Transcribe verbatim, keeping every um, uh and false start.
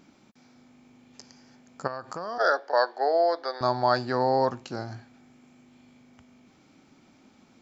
какая погода на майорке